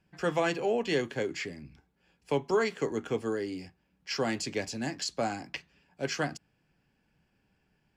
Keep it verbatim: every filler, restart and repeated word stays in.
Provide audio coaching for breakup recovery, trying to get an ex back, attract